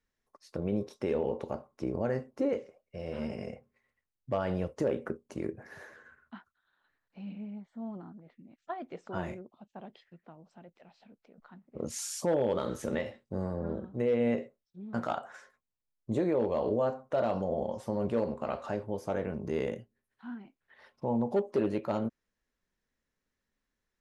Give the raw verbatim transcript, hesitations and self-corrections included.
ちょっと見に来てよとかって言われて、えー、場合によっては行くっていう。あ、ええ、そうなんですね。あえてそういう働き方をされてらっしゃるっていう感じです。そうなんですよね。うん。で、なんか、授業が終わったらもうその業務から解放されるんで、はい。その残ってる時間